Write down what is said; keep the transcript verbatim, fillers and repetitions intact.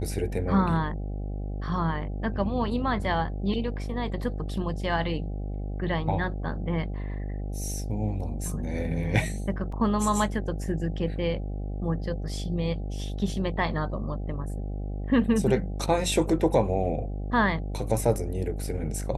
する手間より。はい。はい。なんかもう今じゃ入力しないとちょっと気持ち悪いぐらいになあ、ったんで、そうなんですそうですね。ね。だからこのままちょっと続けて、もうちょっと締め、引き締めたいなと思ってます。それ、感触とかもはい。欠かさず入力するんですか？